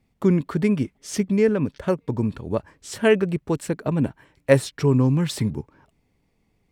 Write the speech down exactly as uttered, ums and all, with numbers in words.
ꯀꯨꯟ ꯈꯨꯗꯤꯡꯒꯤ ꯁꯤꯒꯅꯦꯜ ꯑꯃ ꯊꯥꯔꯛꯄꯒꯨꯝ ꯇꯧꯕ ꯁꯔꯒꯒꯤ ꯄꯣꯠꯁꯛ ꯑꯃꯅ ꯑꯦꯁꯇ꯭ꯔꯣꯅꯣꯃꯔꯁꯤꯡꯕꯨ